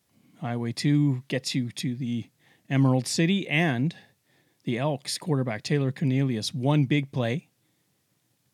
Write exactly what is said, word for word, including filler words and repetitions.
Highway two gets you to the Emerald City, and the Elks quarterback Taylor Cornelius, one big play.